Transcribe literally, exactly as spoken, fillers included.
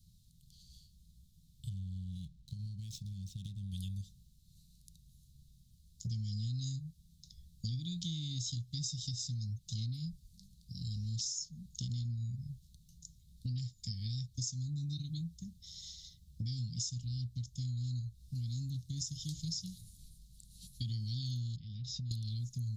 ¿Y cómo ves la serie de mañana? De mañana, yo creo que si el P S G se mantiene y no tienen unas cagadas que se mandan de repente, veo muy cerrado el partido de mañana, ganando el P S G fácil, pero igual el, el Arsenal a la última